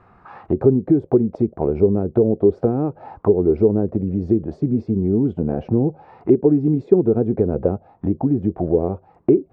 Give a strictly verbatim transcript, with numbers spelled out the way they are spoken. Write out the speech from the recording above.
Et chroniqueuse politique pour le journal Toronto Star, pour le journal télévisé de C B C News, The National, et pour les émissions de Radio-Canada, Les coulisses du pouvoir et